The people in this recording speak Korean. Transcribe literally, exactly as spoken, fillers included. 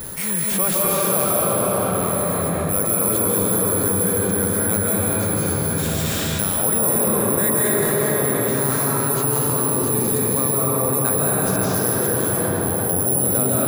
좋았어요. 라디오 나오셨는데 자, 어린 어린 어린이다.